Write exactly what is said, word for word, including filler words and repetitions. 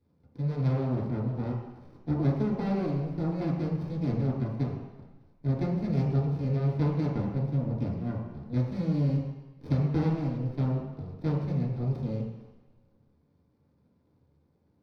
今天还有五成五，我是花月营收月增七点六%，有跟去年同期呢收跌百分之五点二，也是前多月营收，就去年同期